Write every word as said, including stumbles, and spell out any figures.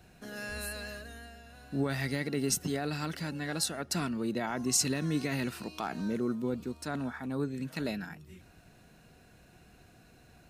وهجاك dhageystayaal halkaad nagala socotaan waa idaacada Islaamiga ah ee Furqaan meel walba joogtaan waxaan wada idin ka leenahay